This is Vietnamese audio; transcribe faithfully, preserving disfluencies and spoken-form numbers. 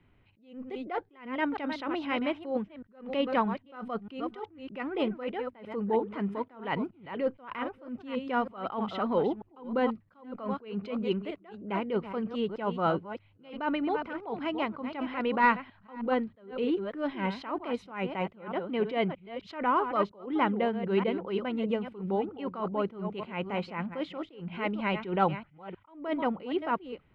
Diện tích đất là năm trăm sáu mươi hai mét vuông, gồm cây trồng và vật kiến trúc gắn liền với đất tại phường bốn thành phố Cao Lãnh đã được tòa án phân chia cho vợ ông sở hữu. Ông bên không còn quyền trên diện tích đất đã được phân chia cho vợ. Ngày ba mươi mốt tháng một năm hai nghìn không trăm hai mươi ba, ông bên tự ý cưa hạ sáu cây xoài tại thửa đất nêu trên. Sau đó, vợ cũ làm đơn gửi đến Ủy ban Nhân dân phường bốn yêu cầu bồi thường thiệt hại tài sản với số tiền hai mươi hai triệu đồng. Ông bên đồng ý vào